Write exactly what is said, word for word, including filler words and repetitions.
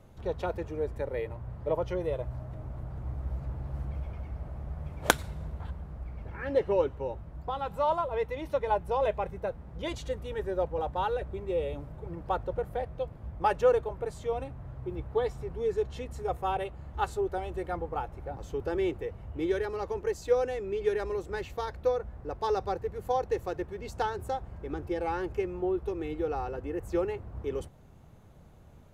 schiacciate giù nel terreno. Ve lo faccio vedere. Grande colpo. Palla Zola, l'avete visto che la Zola è partita dieci centimetri dopo la palla, quindi è un, un impatto perfetto, maggiore compressione. Quindi questi due esercizi da fare assolutamente in campo pratica. Assolutamente, miglioriamo la compressione, miglioriamo lo smash factor, la palla parte più forte, fate più distanza e manterrà anche molto meglio la, la direzione e lo spazio.